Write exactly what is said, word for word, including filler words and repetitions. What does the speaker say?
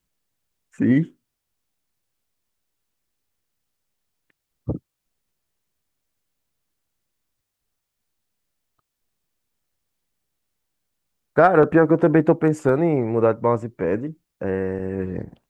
Sim. Cara, pior que eu também tô pensando em mudar de mousepad. É...